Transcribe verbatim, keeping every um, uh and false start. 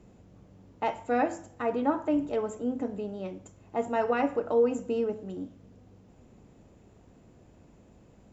At first I did not think it was inconvenient as my wife would always be with me